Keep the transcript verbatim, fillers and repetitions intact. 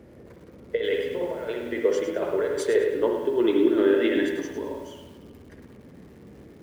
El equipo paralímpico singapurense no obtuvo ninguna medalla en estos Juegos.